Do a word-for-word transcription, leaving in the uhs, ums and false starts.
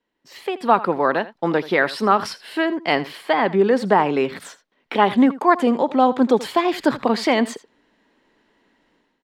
Fit wakker worden, omdat je er 's nachts fun en fabulous bij ligt. Krijg nu korting oplopend tot vijftig procent